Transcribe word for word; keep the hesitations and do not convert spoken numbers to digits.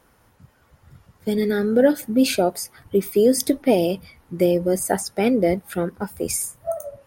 When a number of bishops refused to pay, they were suspended from office.